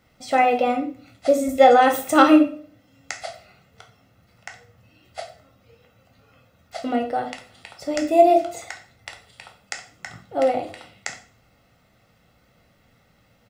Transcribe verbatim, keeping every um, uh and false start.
Let's try again. This is the last time. Oh my god. So I did it. Okay.